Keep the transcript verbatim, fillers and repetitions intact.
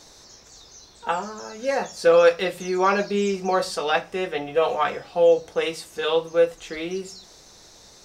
Uh, yeah, so if you want to be more selective and you don't want your whole place filled with trees,